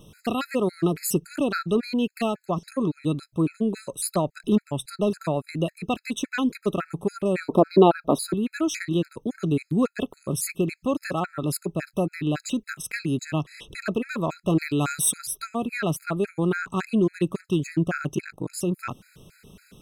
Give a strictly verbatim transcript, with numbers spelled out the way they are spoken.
Tratterò una settore domenica quattro luglio dopo il lungo stop imposto dal Covid. I partecipanti potranno correre o camminare a passo libero scegliendo uno dei due percorsi che li porteranno alla scoperta della città scarigera. Per la prima volta nella sua storia la Sta Verona ha i numeri contingentati. La corsa infatti